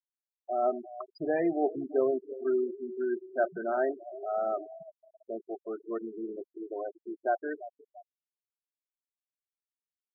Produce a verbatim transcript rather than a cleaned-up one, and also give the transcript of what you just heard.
Um, today we'll be going through Hebrews chapter nine. Um, thankful for Jordan leading us through the last two chapters.